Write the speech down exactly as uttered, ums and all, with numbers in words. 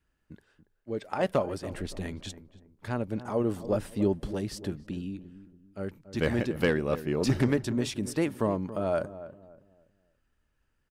which I thought was interesting. Just kind of an out of left field place to be, or to very, commit to, very left field to commit to Michigan State from. Uh,